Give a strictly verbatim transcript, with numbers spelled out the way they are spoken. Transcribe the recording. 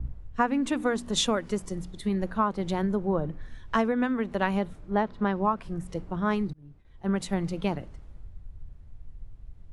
Having traversed the short distance between the cottage and the wood, I remembered that I had left my walking stick behind me and returned to get it.